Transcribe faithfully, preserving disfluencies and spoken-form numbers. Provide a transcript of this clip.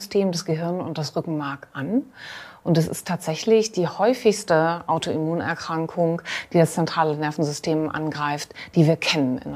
System, das Gehirn und das Rückenmark an. Und es ist tatsächlich die häufigste Autoimmunerkrankung, die das zentrale Nervensystem angreift, die wir kennen.